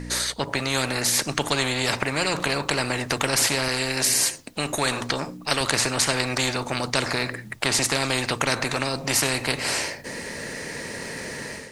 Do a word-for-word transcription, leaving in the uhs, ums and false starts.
opiniones un poco divididas. Primero, creo que la meritocracia es un cuento, algo que se nos ha vendido como tal, que, que el sistema meritocrático, ¿no? Dice que